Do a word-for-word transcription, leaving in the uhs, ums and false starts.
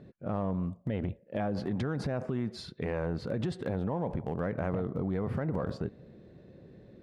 Um, Maybe. As endurance athletes, as uh, just as normal people, right? I have a we have a friend of ours that